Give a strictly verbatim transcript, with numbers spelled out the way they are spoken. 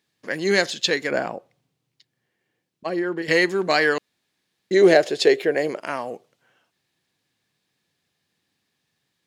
and you have to take it out. By your behavior, by your, you have to take your name out.